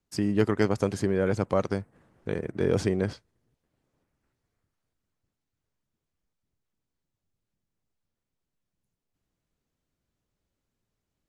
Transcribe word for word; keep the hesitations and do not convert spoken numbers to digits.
Sí, yo creo que es bastante similar esa parte de, de los cines.